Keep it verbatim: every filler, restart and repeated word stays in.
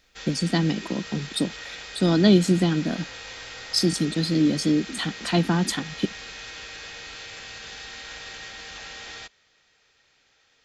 也是在美国工作，做类似这样的事情，就是也是产开发产品。